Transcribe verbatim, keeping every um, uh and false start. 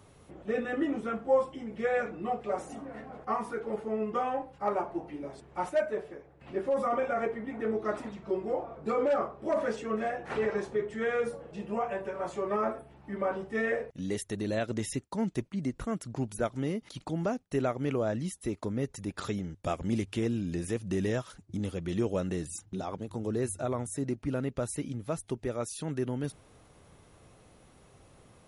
L'ennemi nous impose une guerre non classique en se confondant à la population. À cet effet, les forces armées de la République démocratique du Congo demeurent professionnelles et respectueuses du droit international humanitaire. L'Est de la R D C compte plus de trente groupes armés qui combattent l'armée loyaliste et commettent des crimes, parmi lesquels les F D L R, une rébellion rwandaise. L'armée congolaise a lancé depuis l'année passée une vaste opération dénommée